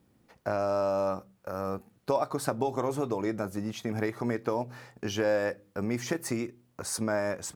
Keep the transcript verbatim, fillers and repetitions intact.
Uh, uh, to, ako sa Boh rozhodol jednať s dedičným hriechom, je to, že my všetci sme,